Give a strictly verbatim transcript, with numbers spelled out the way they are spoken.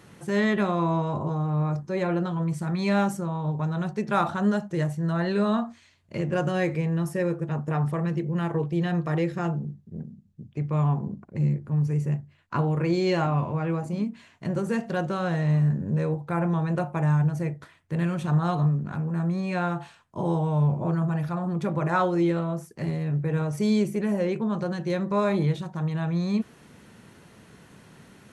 hacer o, o estoy hablando con mis amigas o cuando no estoy trabajando estoy haciendo algo, eh, trato de que no se tra- transforme tipo una rutina en pareja, tipo, eh, ¿cómo se dice? Aburrida o, o algo así. Entonces trato de, de buscar momentos para, no sé, tener un llamado con alguna amiga o, o nos manejamos mucho por audios, eh, pero sí, sí les dedico un montón de tiempo y ellas también a mí.